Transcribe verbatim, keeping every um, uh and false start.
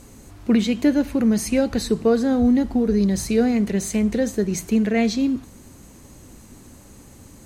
Projecte de formació que suposa una coordinació entre centres de distint règim